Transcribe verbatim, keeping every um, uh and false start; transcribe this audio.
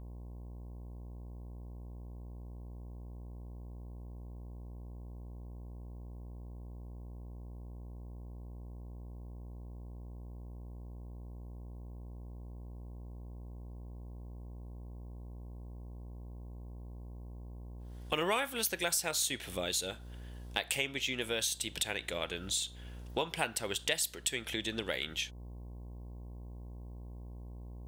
On arrival as the Glasshouse supervisor at Cambridge University Botanic Gardens, one plant I was desperate to include in the range